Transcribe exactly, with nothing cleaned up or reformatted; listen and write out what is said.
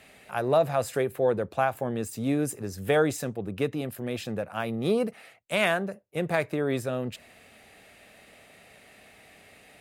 I love how straightforward their platform is to use. It is very simple to get the information that I need, and Impact Theory Zone